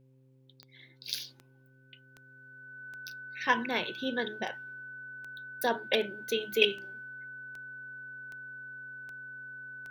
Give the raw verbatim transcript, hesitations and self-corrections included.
ครั้งไหนที่มันแบบจำเป็นจริงๆ